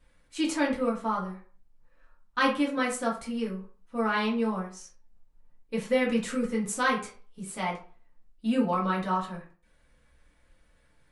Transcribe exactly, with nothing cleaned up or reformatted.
She turned to her father. I give myself to you, for I am yours. If there be truth in sight, he said, you are my daughter.